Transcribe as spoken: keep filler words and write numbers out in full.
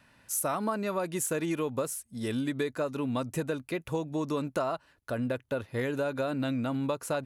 ಸಾಮಾನ್ಯವಾಗಿ ಸರಿ ಇರೋ ಬಸ್ ಎಲ್ಲಿ ಬೇಕಾದ್ರೂ ಮಧ್ಯದಲ್ ಕೆಟ್ಟ್ ಹೋಗ್ಬೋದು ಅಂತ ಕಂಡಕ್ಟರ್ ಹೇಳ್ದಾಗ ನಂಗ್ ನಂಬಕ್ ಸಾಧ್ಯ